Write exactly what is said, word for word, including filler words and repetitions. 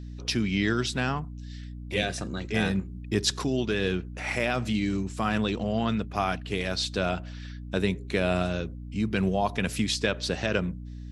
two years now. Yeah, and, something like that. And it's cool to have you finally on the podcast. Uh, I think uh, you've been walking a few steps ahead of